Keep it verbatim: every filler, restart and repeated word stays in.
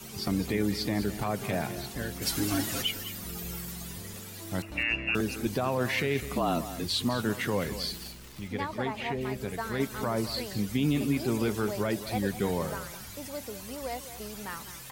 It's on the Daily Standard Podcast. Eric, it's been my pleasure. There's the Dollar Shave Club, the smarter choice. You get a great shave at a great price, conveniently delivered right to your door. Is with a U S B mouse.